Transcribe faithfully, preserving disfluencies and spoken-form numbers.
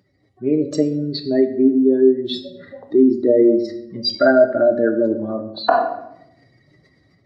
Many teens make videos these days inspired by their role models.